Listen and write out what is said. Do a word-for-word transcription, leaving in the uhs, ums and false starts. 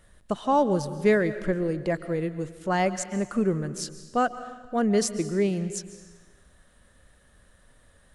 The hall was very prettily decorated with flags and accoutrements, but one missed the greens.